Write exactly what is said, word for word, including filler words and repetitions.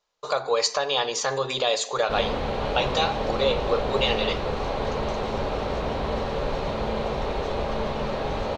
Azokako standean izango dira eskuragai, baita gure webgunean ere.